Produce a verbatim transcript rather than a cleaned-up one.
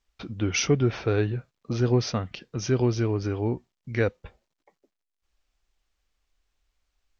de Chaudefeuille, zéro cinq, zéro zéro zéro Gap